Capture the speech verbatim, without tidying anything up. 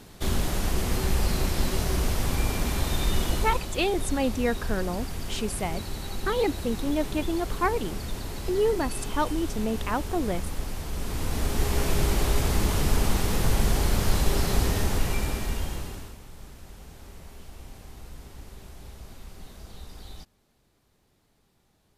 The fact is, my dear Colonel, she said, I am thinking of giving a party, and you must help me to make out the list.